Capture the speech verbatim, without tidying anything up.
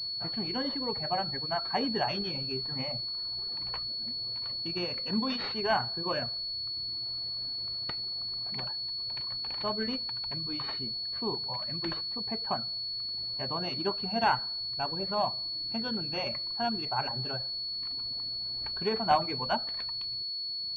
대충 이런 식으로 개발하면 되구나. 가이드라인이에요, 이게 일종의. 이게 엠브이씨가 그거예요. 뭐야? 서블릿 엠브이씨 투, 뭐 엠브이씨 투 패턴. 야, 너네 이렇게 해라 라고 해서 해줬는데 사람들이 말을 안 들어요. 그래서 나온 게 뭐다?